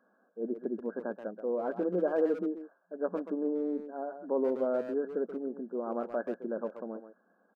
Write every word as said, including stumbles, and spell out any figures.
এদিক সেদিক বসে থাকতাম। তো আলটিমেটলি দেখা গেল কি যখন তুমি বলো বা বিশেষ করে তুমি কিন্তু আমার পাশে ছিলে সবসময়,